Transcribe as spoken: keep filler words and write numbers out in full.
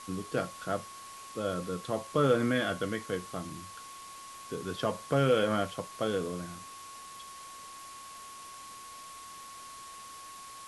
รู้จักครับแต่ The Chopper นี่ไม่อาจจะไม่เคยฟัง The The Chopper ใช่ไหม Chopper หรืออะไรครับ